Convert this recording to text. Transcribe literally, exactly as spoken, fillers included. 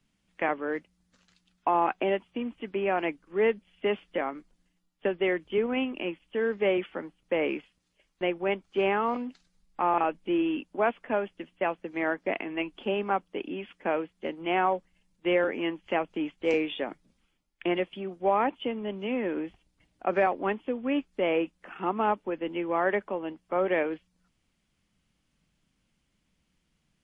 discovered, uh, and it seems to be on a grid system. So they're doing a survey from space. They went down uh, the west coast of South America and then came up the east coast, and now they're in Southeast Asia. And if you watch in the news, about once a week they come up with a new article and photos